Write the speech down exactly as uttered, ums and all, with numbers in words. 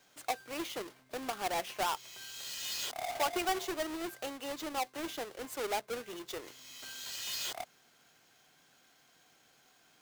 operation in Maharashtra. forty-one sugar mills engage in operation in Solapur region.